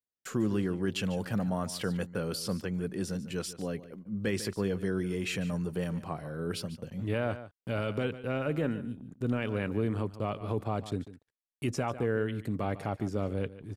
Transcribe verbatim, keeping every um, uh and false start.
truly original kind of monster mythos, something that isn't just like basically a variation on the vampire or something. Yeah. Uh, but uh, again, The Nightland, William Hope, Hope Hodgson, it's out there. You can buy copies of it.